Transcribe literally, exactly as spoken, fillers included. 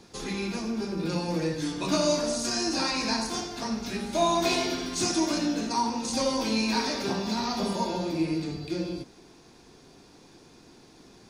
Freedom and glory, but horses, aye, that's the country for me. So to win the long story, I come now before you to give.